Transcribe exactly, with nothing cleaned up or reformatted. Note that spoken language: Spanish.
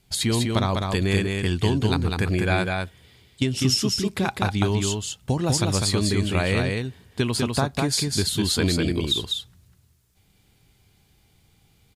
para obtener el don de la maternidad, y en su súplica a Dios por la salvación de Israel de los ataques de sus enemigos.